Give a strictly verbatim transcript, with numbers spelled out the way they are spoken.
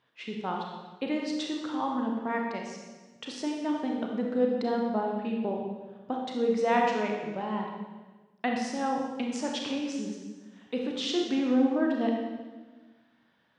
she thought. It is too common a practice, to say nothing of the good done by people, but to exaggerate the bad. And so, in such cases, if it should be rumored that